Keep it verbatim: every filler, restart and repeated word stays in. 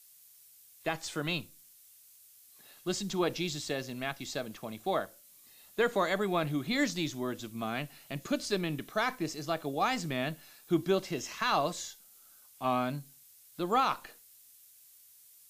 That's for me. Listen to what Jesus says in Matthew seven twenty-four. Therefore, everyone who hears these words of mine and puts them into practice is like a wise man who built his house on the rock.